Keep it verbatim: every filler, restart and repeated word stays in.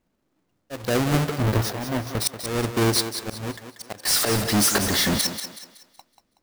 A diamond in the form of a square base would not satisfy these conditions.